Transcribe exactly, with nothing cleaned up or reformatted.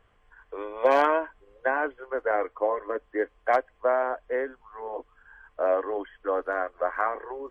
و نظم در کار و دقت و علم رو رشد دادن و هر روز